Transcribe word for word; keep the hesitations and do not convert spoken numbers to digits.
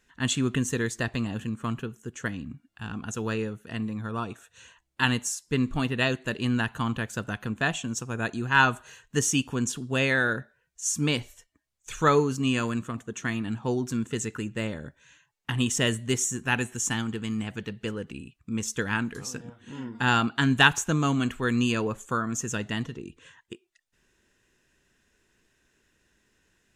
and she would consider stepping out in front of the train um, as a way of ending her life. And it's been pointed out that in that context of that confession and stuff like that, you have the sequence where Smith throws Neo in front of the train and holds him physically there. And he says, "This that is the sound of inevitability, Mister Anderson." Oh, yeah. mm. um, and that's the moment where Neo affirms his identity.